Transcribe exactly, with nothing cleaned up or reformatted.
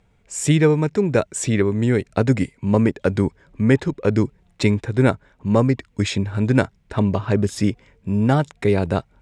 ꯁꯤꯔꯕ ꯃꯇꯨꯡꯗ ꯁꯤꯔꯕ ꯃꯤꯑꯣꯏ ꯑꯗꯨꯒꯤ ꯃꯃꯤꯠ ꯑꯗꯨ ꯃꯤꯠꯊꯨꯞ ꯑꯗꯨ ꯆꯤꯡꯊꯗꯨꯅ ꯃꯃꯤꯠ ꯎꯏꯁꯤꯟꯍꯟꯗꯨꯅ ꯊꯝꯕ ꯍꯥꯏꯕꯁꯤ ꯅꯥꯠ ꯀꯌꯥꯗ